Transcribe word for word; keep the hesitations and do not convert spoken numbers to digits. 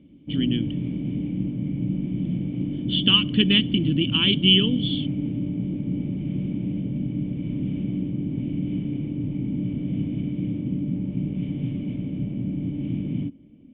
renewed. Stop connecting to the ideals